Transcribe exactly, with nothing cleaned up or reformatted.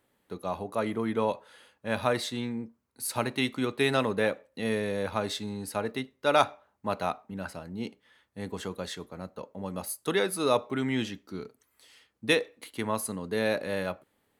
とか、他いろいろ、え、配信されていく予定なので、えー配信されていったら、また皆さんに、えーご紹介しようかなと思います。とりあえず Apple Music で聴けますので、えー